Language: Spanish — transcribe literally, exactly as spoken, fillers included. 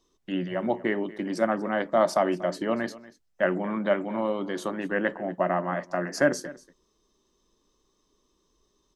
y digamos que utilizan alguna de estas habitaciones de alguno de, alguno de esos niveles como para establecerse.